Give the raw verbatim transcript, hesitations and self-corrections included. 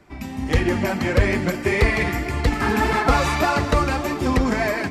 ed io cambierei per te. Basta con avventure.